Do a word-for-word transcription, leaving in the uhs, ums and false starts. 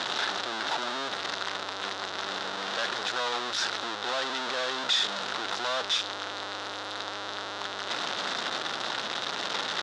in the corner. That controls your blade engage, your clutch.